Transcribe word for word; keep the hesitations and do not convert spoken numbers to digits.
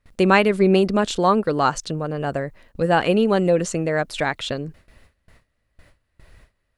They might have remained much longer lost in one another, without anyone noticing their abstraction.